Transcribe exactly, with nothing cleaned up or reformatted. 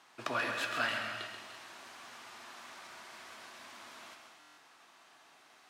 the boy explained.